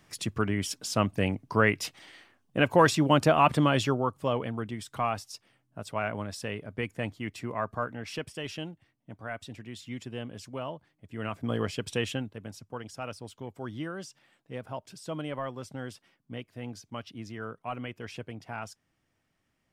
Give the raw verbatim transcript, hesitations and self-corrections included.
to produce something great. And of course, you want to optimize your workflow and reduce costs. That's why I want to say a big thank you to our partner, ShipStation, and perhaps introduce you to them as well. If you're not familiar with ShipStation, they've been supporting Side Hustle School for years. They have helped so many of our listeners make things much easier, automate their shipping tasks.